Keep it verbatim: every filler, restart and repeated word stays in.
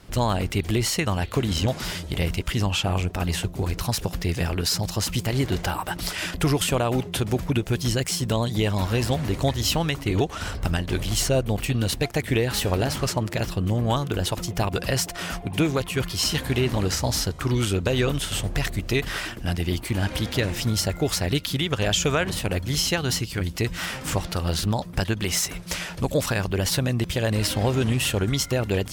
a été blessé dans la collision. Il a été pris en charge par les secours et transporté vers le centre hospitalier de Tarbes. Toujours sur la route, beaucoup de petits accidents hier en raison des conditions météo. Pas mal de glissades, dont une spectaculaire sur l'A soixante-quatre non loin de la sortie Tarbes-Est, où deux voitures qui circulaient dans le sens Toulouse-Bayonne se sont percutées. L'un des véhicules impliqués a fini sa course à l'équilibre et à cheval sur la glissière de sécurité. Fort heureusement, pas de blessés. Nos confrères de la Semaine des Pyrénées sont revenus sur le mystère de la